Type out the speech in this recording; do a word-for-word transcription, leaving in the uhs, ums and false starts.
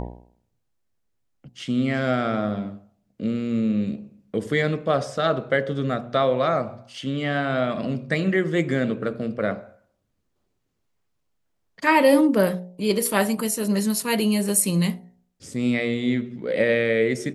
Tinha um. Eu fui ano passado, perto do Natal lá, tinha um tender vegano para comprar. Caramba! E eles fazem com essas mesmas farinhas assim, né? Sim, aí é, esse